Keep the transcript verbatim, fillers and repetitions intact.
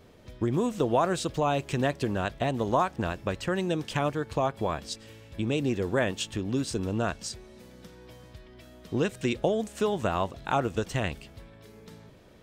Remove the water supply connector nut and the lock nut by turning them counterclockwise. You may need a wrench to loosen the nuts. Lift the old fill valve out of the tank.